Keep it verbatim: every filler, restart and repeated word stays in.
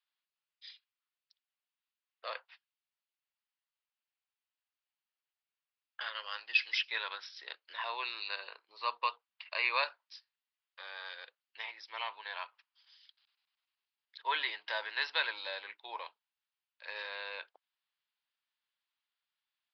طيب انا ما عنديش مشكلة، بس يعني نحاول آه، نظبط في اي وقت، آه، نحجز ملعب ونلعب. قول لي انت بالنسبة لل- للكورة، آه،